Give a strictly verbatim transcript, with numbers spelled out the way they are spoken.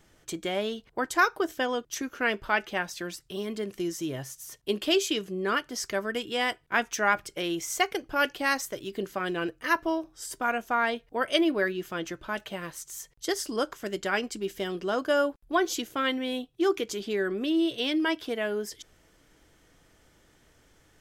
Today, we'll talk with fellow true crime podcasters and enthusiasts. In case you've not discovered it yet, I've dropped a second podcast that you can find on Apple, Spotify, or anywhere you find your podcasts. Just look for the Dying to be Found logo. Once you find me, you'll get to hear me and my kiddos